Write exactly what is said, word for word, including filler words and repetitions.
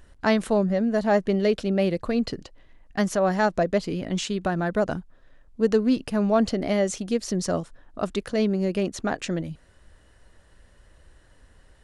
I inform him that I have been lately made acquainted, and so I have by Betty, and she by my brother, with the weak and wanton airs he gives himself of declaiming against matrimony.